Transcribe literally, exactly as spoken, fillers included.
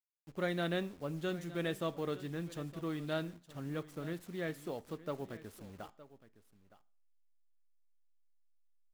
우크라이나는 원전 주변에서 벌어지는 전투로 인한 전력선을 수리할 수 없었다고 밝혔습니다.